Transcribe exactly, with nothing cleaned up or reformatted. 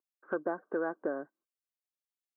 for Best Director.